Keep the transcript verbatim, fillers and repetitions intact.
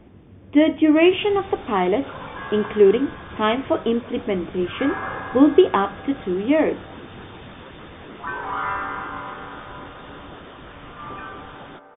The duration of the pilot, including time for implementation, will be up to two years.